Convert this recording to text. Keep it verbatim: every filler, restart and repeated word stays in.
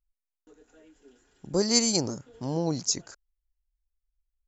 балерина мультик